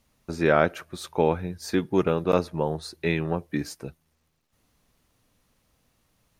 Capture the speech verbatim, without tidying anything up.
Asiáticos correm segurando as mãos em uma pista.